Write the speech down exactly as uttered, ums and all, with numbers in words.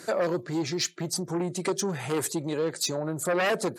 europäische Spitzenpolitiker zu heftigen Reaktionen verleitet.